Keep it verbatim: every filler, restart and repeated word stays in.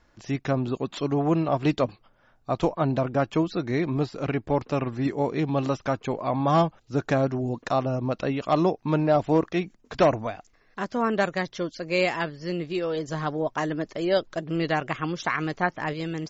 እዚ ከም ዝቕጽሉ እውን ኣፍሊጦም አቶ አንዳርጋቸው ጽጌ ምስ ሪፖርተር ቪኦኤ መለስካቸው አማሃ ዘካየድዎ ቃለ መጠይቅ አሎ ምን ያፈወርቂ ክተርቦያ አቶ አንዳርጋቸው ጽጌ አብዝን ቪኦኤ ዘሃብዎ ቃለ መጠይቅ ቅድሚ ዳርጋ ሓሙሽተ ዓመታት ኣብ የመን